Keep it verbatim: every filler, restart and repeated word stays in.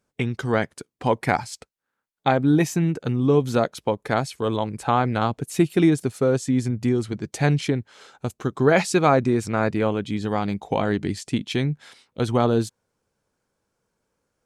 Incorrect podcast. I've listened and loved Zach's podcast for a long time now, particularly as the first season deals with the tension of progressive ideas and ideologies around inquiry-based teaching, as well as